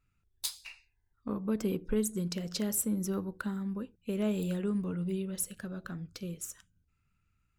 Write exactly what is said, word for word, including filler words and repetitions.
Obote ye pulezidenti akyasinze obukambwe era ye yalumba olubiri lwa Ssekabaka Muteesa.